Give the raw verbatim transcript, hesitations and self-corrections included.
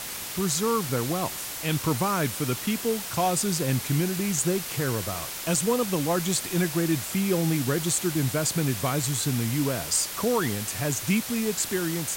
preserve their wealth, and provide for the people, causes, and communities they care about. As one of the largest integrated fee-only registered investment advisors in the U S, Corient has deeply experienced